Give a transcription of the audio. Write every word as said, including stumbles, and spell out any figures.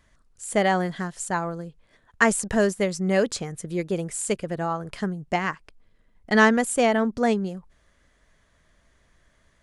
said Ellen half sourly. "I suppose there's no chance of your getting sick of it all and coming back. And I must say I don't blame you."